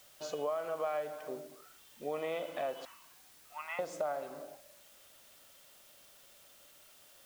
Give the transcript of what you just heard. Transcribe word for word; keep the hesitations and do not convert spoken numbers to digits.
one by two गुने H गुने sign